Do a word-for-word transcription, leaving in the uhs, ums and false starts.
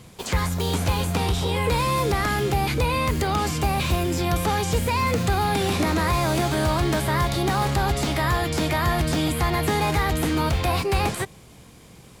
Trust me, stay, stay here ねえなんでねえどうして返事遅い視線遠い名前を呼ぶ温度さ昨日と違う違う小さなズレが積もって熱